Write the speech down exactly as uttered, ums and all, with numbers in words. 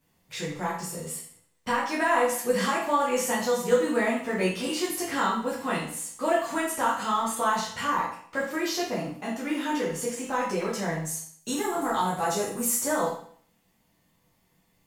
luxury practices. Pack your bags with high-quality essentials you'll be wearing for vacations to come with Quince. Go to quince.com slash pack for free shipping and three hundred sixty-five day returns. Even when we're on a budget, we still